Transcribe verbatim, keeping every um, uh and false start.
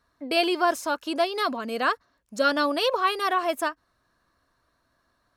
Deliver सकिँदैन भनेर जनाउनै भएन रहेछ!